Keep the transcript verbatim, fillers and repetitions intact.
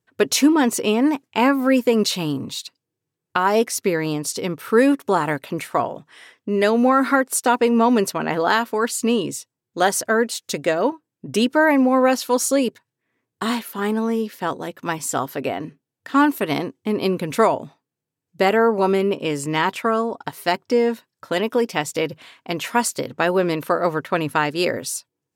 But two months in, everything changed. I experienced improved bladder control, no more heart-stopping moments when I laugh or sneeze, less urge to go, deeper and more restful sleep. I finally felt like myself again, confident and in control. Better Woman is natural, effective, clinically tested, and trusted by women for over twenty-five years.